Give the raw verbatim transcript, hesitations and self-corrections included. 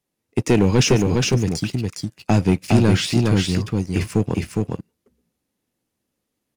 était le réchauffement, le réchauffement climatique, climatique avec village citoyen et forum. Et forum.